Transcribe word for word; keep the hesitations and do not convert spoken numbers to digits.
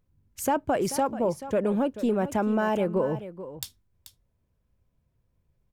sappo e soɓɓo to ɗum hokkima tammare go'o.